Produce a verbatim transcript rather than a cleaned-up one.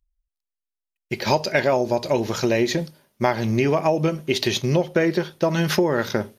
Ik had er al wat over gelezen, maar hun nieuwe album is dus nog beter dan hun vorige.